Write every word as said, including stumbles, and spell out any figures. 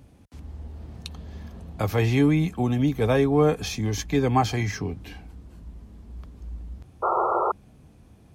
Afegiu-hi una mica d'aigua si us queda massa eixut.